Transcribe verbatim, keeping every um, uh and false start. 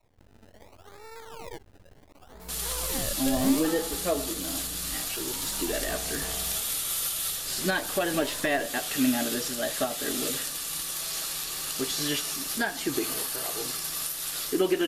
Along with it, but probably not. Actually, we'll just do that after. There's not quite as much fat coming out of this as I thought there would. Which is just not too big of a problem. It'll get